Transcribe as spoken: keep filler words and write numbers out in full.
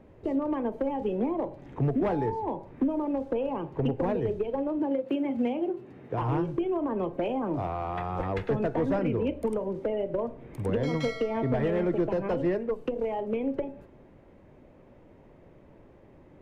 Que no manosea dinero. ¿Cómo cuáles? No, no manosea. ¿Cómo y cuáles? Le llegan los maletines negros. Ajá. Ahí sí no manosean. Ah, usted son está acosando. Son ridículos ustedes dos. Bueno, yo no sé qué hacen, imagínense lo que usted está haciendo. Que realmente